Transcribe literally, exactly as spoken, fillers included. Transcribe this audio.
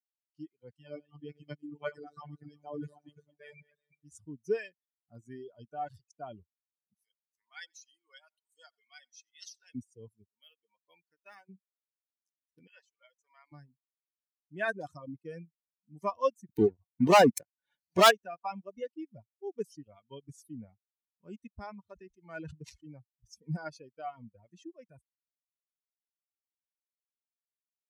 רק רבי עקיבא כאילו רגל לאחר מכן הייתה הולכת להתחתן בזכות זה, אז היא הייתה חיכתה לו. ומים שאילו היה טובע במים שיש להם סוף, זאת אומרת במקום קטן, כנראה שאולי יוצא מהמים. מיד לאחר מכן מובא עוד סיפור, ברייתא. ברייתא פעם רבי עקיבא, הוא בסירה, בעוד בספינה. ראיתי פעם אחת הייתי מהלך בספינה, בספינה שהייתה עמדה, ושוב הייתה